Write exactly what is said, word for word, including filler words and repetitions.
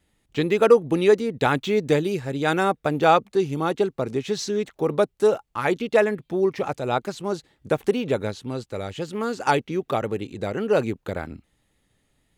چٔنٛدی گَڑھُک بُنیٲدی ڈھانچہٕ دہلی، ہریانہ، پنٛجاب تہٕ ہماچل پرٛدیشس سۭتۍ قربت تہٕ آئی ٹی ٹیلنٹ پول چھُ اتھ علاقَس منٛز دفتری جگہس منٛز تلاشس منٛز آئی ٹی یُک کارٕبٲرۍ ادارن رٲغب کران۔